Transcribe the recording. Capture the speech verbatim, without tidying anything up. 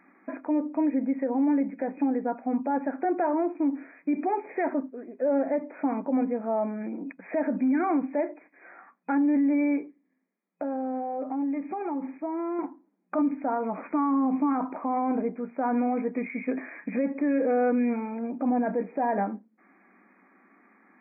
Comme, comme je dis, c'est vraiment l'éducation, on les apprend pas. Certains parents sont, ils pensent faire euh, être, enfin, comment dire, euh, faire bien en fait, en les, euh, en laissant l'enfant comme ça, genre sans, sans apprendre et tout ça. Non, je vais te chuchoter, je vais te, euh, comment on appelle ça là?